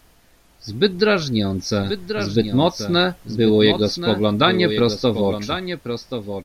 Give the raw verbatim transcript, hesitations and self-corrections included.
Zbyt drażniące, zbyt, drażniące, zbyt mocne zbyt było jego spoglądanie prosto w oczy.